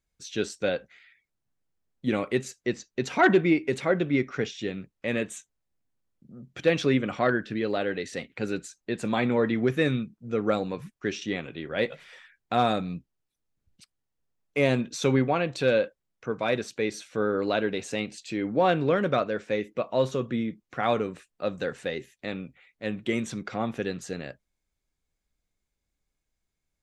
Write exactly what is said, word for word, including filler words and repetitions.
It's just that, you know, it's it's it's hard to be it's hard to be a Christian, and it's potentially even harder to be a Latter-day Saint because it's it's a minority within the realm of Christianity, right? Yeah. Um, and so we wanted to provide a space for Latter-day Saints to, one, learn about their faith, but also be proud of of their faith and and gain some confidence in it.